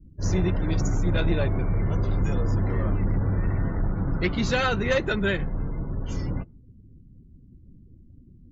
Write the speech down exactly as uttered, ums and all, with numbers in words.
Sim, daqui neste seguir à direita. Antes de ter essa acabar. É aqui já à direita, André.